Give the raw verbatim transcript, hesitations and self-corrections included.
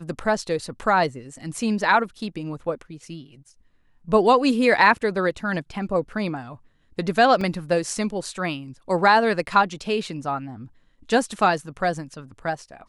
the Presto surprises and seems out of keeping with what precedes. But what we hear after the return of Tempo Primo, the development of those simple strains, or rather the cogitations on them, justifies the presence of the Presto.